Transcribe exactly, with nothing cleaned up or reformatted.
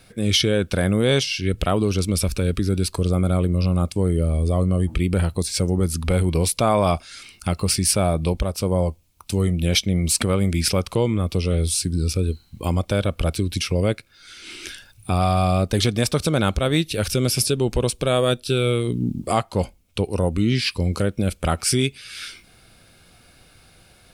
trénuješ. Je pravdou, že sme sa v tej epizóde skôr zamerali možno na tvoj zaujímavý príbeh, ako si sa vôbec k behu dostal a ako si sa dopracoval k tvojim dnešným skvelým výsledkom na to, že si v zásade amatér a pracujúci človek. A, takže dnes to chceme napraviť a chceme sa s tebou porozprávať, ako to robíš konkrétne v praxi.